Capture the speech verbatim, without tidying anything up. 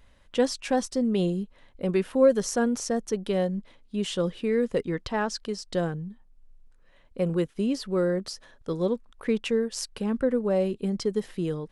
Just trust in me, and before the sun sets again, you shall hear that your task is done." And with these words the little creature scampered away into the field.